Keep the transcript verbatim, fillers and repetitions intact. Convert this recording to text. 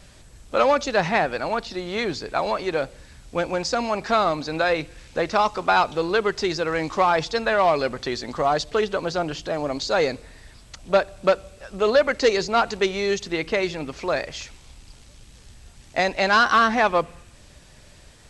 But I want you to have it. I want you to use it. I want you to, when, when someone comes and they, they talk about the liberties that are in Christ, and there are liberties in Christ. Please don't misunderstand what I'm saying. But, but the liberty is not to be used to the occasion of the flesh. And, and I, I have a